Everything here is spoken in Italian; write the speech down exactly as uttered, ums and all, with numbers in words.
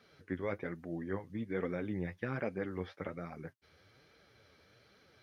Abituati al buio, videro la linea chiara dello stradale.